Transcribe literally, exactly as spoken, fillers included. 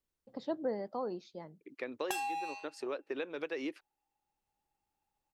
كشاب طايش يعني. كان طيب جدًا وفي نفس الوقت لمّا بدأ يفهم